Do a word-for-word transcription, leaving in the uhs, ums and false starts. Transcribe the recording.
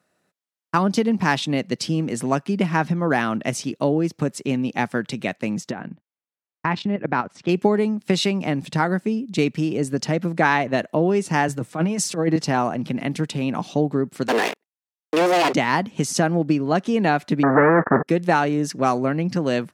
Talented and passionate, the team is lucky to have him around as he always puts in the effort to get things done. Passionate about skateboarding, fishing, and photography, J P is the type of guy that always has the funniest story to tell and can entertain a whole group for the night. Newly a dad, his son will be lucky enough to be raised with good values while learning to live